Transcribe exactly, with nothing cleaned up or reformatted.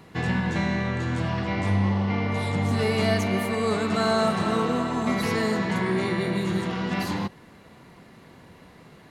They ask me for my hopes and dreams.